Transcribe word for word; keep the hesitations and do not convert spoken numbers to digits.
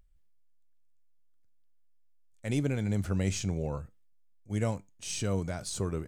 And even in an information war, we don't show that sort of